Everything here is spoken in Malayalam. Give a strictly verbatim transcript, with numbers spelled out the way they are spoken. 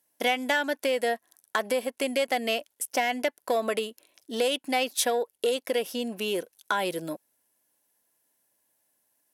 രണ്ടാമത്തേത് അദ്ദേഹത്തിന്റെ തന്നെ standup comedy late night show ഏക് രഹിൻ വീർ ആയിരുന്നു.